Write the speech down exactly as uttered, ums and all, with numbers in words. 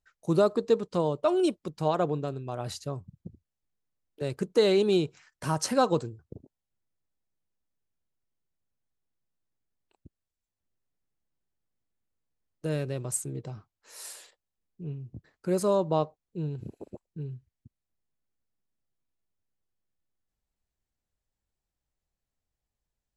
고등학교 때부터 떡잎부터 알아본다는 말 아시죠? 네, 그때 이미 다 채가거든요. 네, 네, 맞습니다. 음, 그래서 막, 음, 음,